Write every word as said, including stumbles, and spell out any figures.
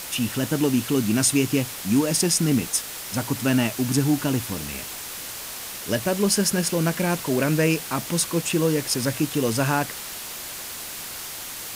všech letadlových lodí na světě U S S Nimitz, zakotvené u břehů Kalifornie. Letadlo se sneslo na krátkou runway a poskočilo, jak se zachytilo za hák